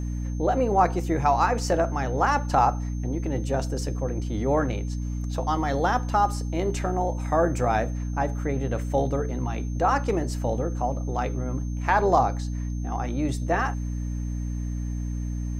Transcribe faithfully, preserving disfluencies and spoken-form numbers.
Let me walk you through how I've set up my laptop, and you can adjust this according to your needs. So on my laptop's internal hard drive, I've created a folder in my Documents folder called Lightroom Catalogs. Now I use that